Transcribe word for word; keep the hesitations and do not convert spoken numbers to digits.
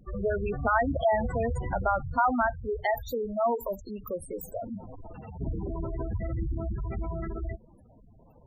where we find answers about how much we actually know of ecosystem.